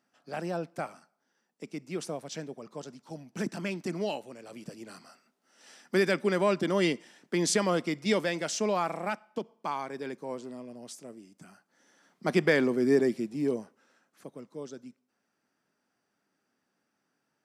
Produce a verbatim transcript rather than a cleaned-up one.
La realtà è che Dio stava facendo qualcosa di completamente nuovo nella vita di Naaman. Vedete, alcune volte noi pensiamo che Dio venga solo a rattoppare delle cose nella nostra vita. Ma che bello vedere che Dio fa qualcosa di